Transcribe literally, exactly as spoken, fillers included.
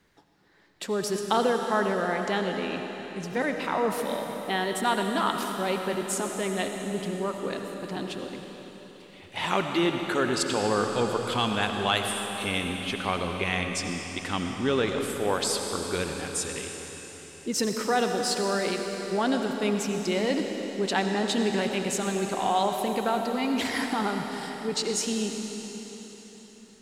towards this other part of our identity is very powerful, and it's not enough, right? But it's something that we can work with, potentially. How did Curtis Toller overcome that life in Chicago gangs and become really a force for good in that city? It's an incredible story. One of the things he did, which I mentioned because I think is something we could all think about doing, um, which is he